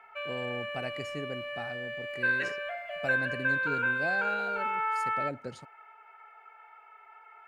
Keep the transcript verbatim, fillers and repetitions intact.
¿O para qué sirve el pago? Porque para el mantenimiento del lugar se paga el personal.